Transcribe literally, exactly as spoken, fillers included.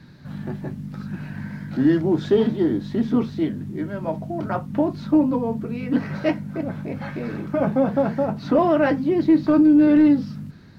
E você se susțin. E mesmo acolo posso não abrir. Só radiação sonoris.